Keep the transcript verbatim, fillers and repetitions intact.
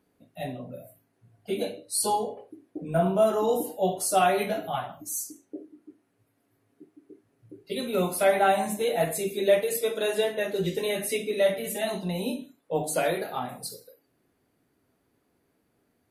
N हो गया, ठीक है। So number of oxide ions, ठीक है, ऑक्साइड आयंस थे, एचसीपी लैटिस पे प्रेजेंट है, तो जितने एचसीपी लैटिस है उतने ही ऑक्साइड आयंस होते हैं।